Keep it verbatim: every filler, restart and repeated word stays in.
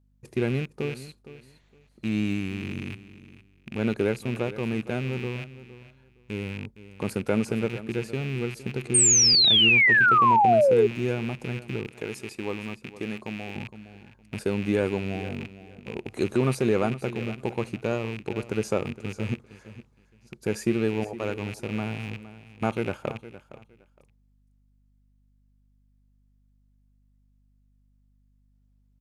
estiramientos y, bueno, quedarse un rato meditándolo, eh, concentrándose en la respiración. Igual siento que ayuda un poquito como a comenzar el día más tranquilo, porque a veces igual uno tiene como, no sé, un día como, que, que uno se levanta como un poco agitado, un poco estresado, entonces se sirve como para comenzar más, más relajado.